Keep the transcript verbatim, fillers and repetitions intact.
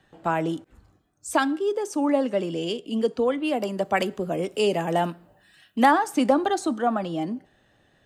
பாளி. சங்கீத சூழல்களிலே இங்கு தோல்வியடைந்த படைப்புகள் ஏராளம். ந. சிதம்பர சுப்பிரமணியன்